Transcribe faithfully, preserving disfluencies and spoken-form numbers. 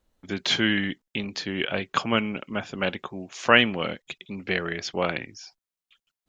the two into a common mathematical framework in various ways.